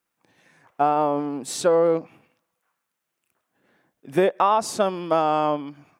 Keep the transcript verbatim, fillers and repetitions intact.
Um, so there are some um,